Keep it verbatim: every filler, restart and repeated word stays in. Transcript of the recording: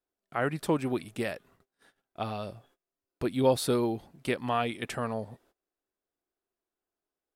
I already told you what you get. Uh, but you also get my eternal